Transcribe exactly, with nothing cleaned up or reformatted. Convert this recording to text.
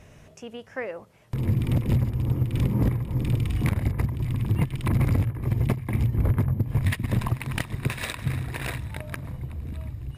T V crew.